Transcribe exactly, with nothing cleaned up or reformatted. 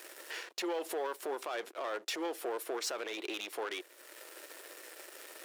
two oh four, four five, or two oh four, four seven eight, eight oh four oh.